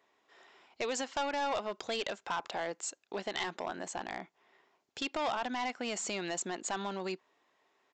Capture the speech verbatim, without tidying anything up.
It was a photo of a plate of Pop-Tarts with an apple in the center. People automatically assume this meant someone will be